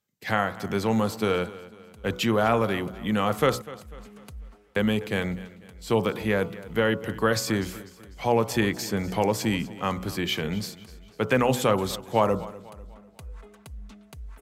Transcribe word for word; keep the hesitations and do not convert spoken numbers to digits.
character. There's almost a, a duality. You know, I first academic and saw that he had very progressive politics and policy um, positions, but then also was quite a